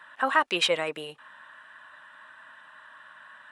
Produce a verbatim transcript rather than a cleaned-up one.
How happy should I be?